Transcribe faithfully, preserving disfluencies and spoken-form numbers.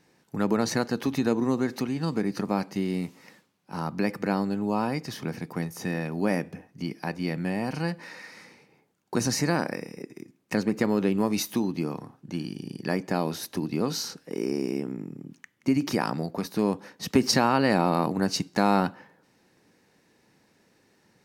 Una buona serata a tutti da Bruno Bertolino, ben ritrovati a Black, Brown and White sulle frequenze web di A D M R. Questa sera eh, trasmettiamo dai nuovi studio di Lighthouse Studios e dedichiamo questo speciale a una città